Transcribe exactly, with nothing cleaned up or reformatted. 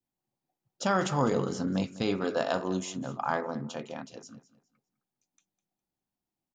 Territorialism may favour the evolution of island gigantism.